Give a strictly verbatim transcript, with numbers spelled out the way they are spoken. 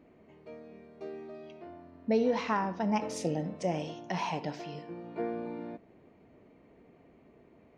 May you have an excellent day ahead of you.